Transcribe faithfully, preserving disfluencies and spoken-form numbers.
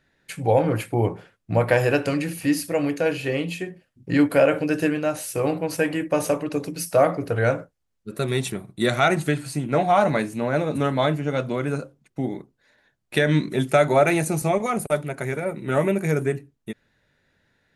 Futebol, meu, tipo, uma carreira tão difícil pra muita gente e o cara com determinação consegue passar por tanto obstáculo, tá ligado? Exatamente, meu. E é raro a gente ver, tipo assim, não raro, mas não é no- normal a gente ver jogadores, tipo, que é, ele tá agora em ascensão agora, sabe? Na carreira, melhor momento da carreira dele.